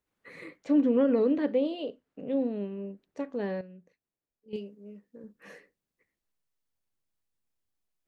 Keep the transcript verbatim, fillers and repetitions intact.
Trông chúng nó lớn thật ấy, nhưng mà chắc là thì